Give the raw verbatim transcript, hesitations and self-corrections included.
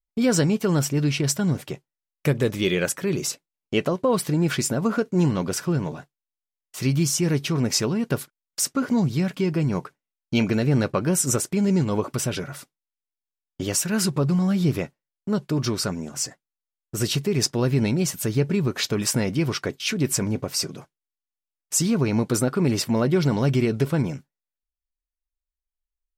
я заметил на следующей остановке, когда двери раскрылись, и толпа, устремившись на выход, немного схлынула. Среди серо-черных силуэтов вспыхнул яркий огонек и мгновенно погас за спинами новых пассажиров. Я сразу подумал о Еве, но тут же усомнился. За четыре с половиной месяца я привык, что лесная девушка чудится мне повсюду. С Евой мы познакомились в молодежном лагере «Дофамин».